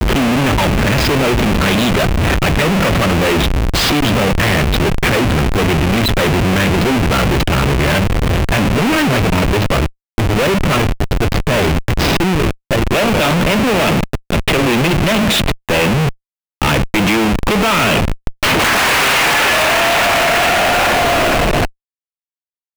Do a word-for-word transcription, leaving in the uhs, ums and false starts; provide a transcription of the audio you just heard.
keen on fascinating Aida. I came across one of those seasonal ads that tradesmen put into newspapers and magazines about this time of year, and the way I like about this one is the way prices that say, single, well done everyone, until we meet next, then I bid you goodbye.